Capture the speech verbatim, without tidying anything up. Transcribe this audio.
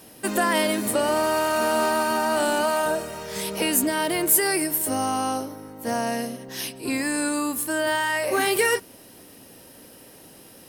Fighting for is not until you fall that you fly. When you